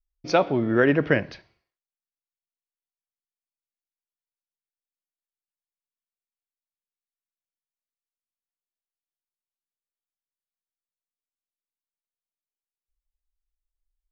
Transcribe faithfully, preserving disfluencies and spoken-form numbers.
It's up, we'll be ready to print.